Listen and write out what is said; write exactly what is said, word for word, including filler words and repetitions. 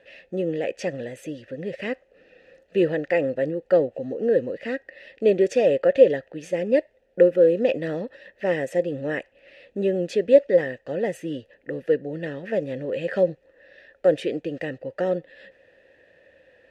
nhưng lại chẳng là gì với người khác. Vì hoàn cảnh và nhu cầu của mỗi người mỗi khác, nên đứa trẻ có thể là quý giá nhất đối với mẹ nó và gia đình ngoại, nhưng chưa biết là có là gì đối với bố nó và nhà nội hay không. Còn chuyện tình cảm của con,